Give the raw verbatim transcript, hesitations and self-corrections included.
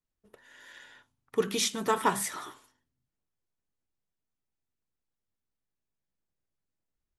porque isto não está fácil.